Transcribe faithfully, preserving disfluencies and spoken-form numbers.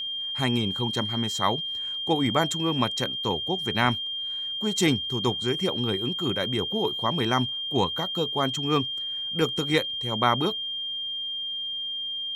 hai nghìn không trăm hai mươi sáu của Ủy ban Trung ương Mặt trận Tổ quốc Việt Nam. Quy trình, thủ tục giới thiệu người ứng cử đại biểu Quốc hội khóa mười lăm của các cơ quan trung ương được thực hiện theo ba bước.